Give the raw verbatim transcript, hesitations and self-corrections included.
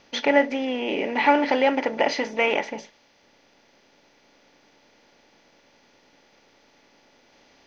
المشكلة دي نحاول نخليها ما تبدأش ازاي اساسا.